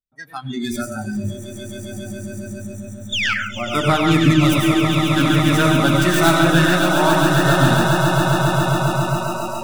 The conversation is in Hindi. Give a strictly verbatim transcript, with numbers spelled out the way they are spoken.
फैमिली के साथ वाटर पार्क भी इतनी मस्त है, के साथ बच्चे साथ में रहे हैं तो बहुत मजेदार है।